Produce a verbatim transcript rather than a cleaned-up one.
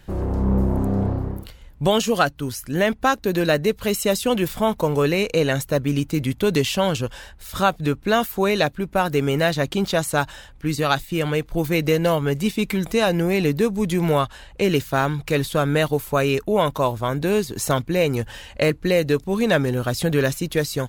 Bonjour à tous. L'impact de la dépréciation du franc congolais et l'instabilité du taux de change frappent de plein fouet la plupart des ménages à Kinshasa. Plusieurs affirment éprouver d'énormes difficultés à nouer les deux bouts du mois. Et les femmes, qu'elles soient mères au foyer ou encore vendeuses, s'en plaignent. Elles plaident pour une amélioration de la situation.